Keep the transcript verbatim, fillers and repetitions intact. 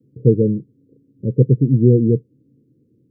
ou seja, a capacidade e a